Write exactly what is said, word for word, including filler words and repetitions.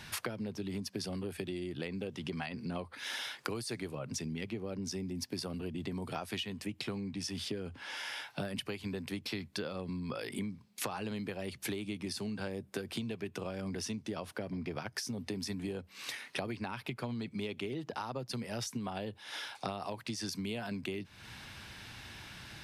Aufgaben natürlich insbesondere für die Länder, die Gemeinden auch größer geworden sind, mehr geworden sind, insbesondere die demografische Entwicklung, die sich äh, entsprechend entwickelt, ähm, im vor allem im Bereich Pflege, Gesundheit, Kinderbetreuung, da sind die Aufgaben gewachsen und dem sind wir, glaube ich, nachgekommen mit mehr Geld, aber zum ersten Mal äh, auch dieses Mehr an Geld